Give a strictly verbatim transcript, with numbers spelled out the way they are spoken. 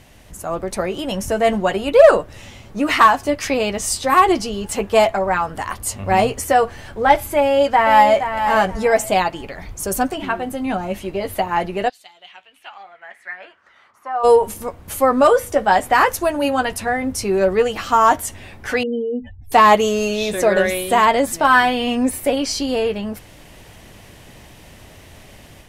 celebratory eating. So then what do you do? You have to create a strategy to get around that, mm-hmm. right? So let's say that, that um, you're a sad eater. So something mm-hmm. happens in your life, you get sad, you get upset. It happens to all of us, right? So for, for most of us, that's when we want to turn to a really hot, creamy, fatty, sugary, sort of satisfying, yeah. satiating